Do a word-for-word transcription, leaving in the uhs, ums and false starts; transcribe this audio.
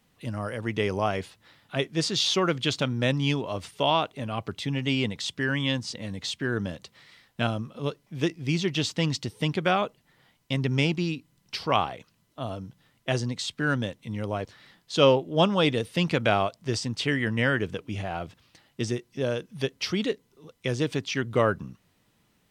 in our everyday life. I, this is sort of just a menu of thought and opportunity and experience and experiment. Um, th- these are just things to think about and to maybe try um, as an experiment in your life. So one way to think about this interior narrative that we have is that, uh, that treat it as if it's your garden.